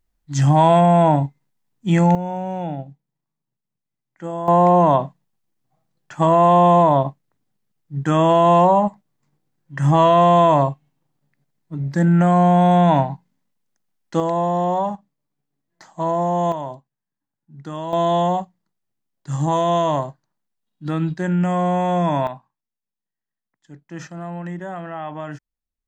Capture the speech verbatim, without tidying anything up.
ঝ, ঞ, ট, ঠ, ড, ঢ, ধ্ন, ত, থ, দ, ধ, দন্তে ন। ছোট্ট সোনামণিরা আমরা আবার